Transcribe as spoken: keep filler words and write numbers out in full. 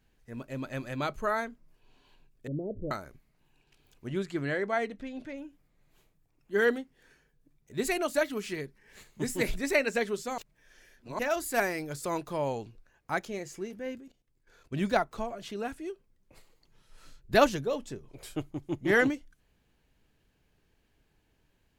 Am, am, am, am I prime? Am I prime? When you was giving everybody the ping ping? You heard me? This ain't no sexual shit. This ain't, this ain't a sexual song. Kel sang a song called I Can't Sleep, Baby. When you got caught and she left you, that was your go-to. You hear me?